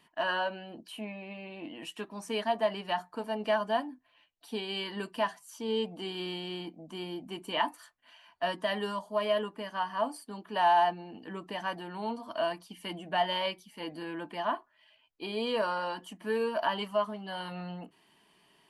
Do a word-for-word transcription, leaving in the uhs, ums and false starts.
Euh, tu, je te conseillerais d'aller vers Covent Garden, qui est le quartier des, des, des théâtres. Euh, tu as le Royal Opera House, donc la, l'opéra de Londres, euh, qui fait du ballet, qui fait de l'opéra. Et euh, tu peux aller voir une,